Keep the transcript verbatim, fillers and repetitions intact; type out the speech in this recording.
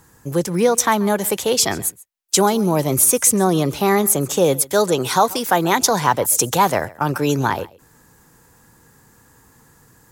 With real-time notifications, join more than six million parents and kids building healthy financial habits together on Greenlight.